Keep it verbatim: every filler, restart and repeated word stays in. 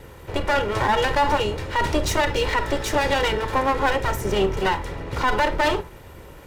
पर्व अलग होई हाथी छुआटी हाथी छुआ जड़े लोकों घरे पशि जाइथिला। खबर पाई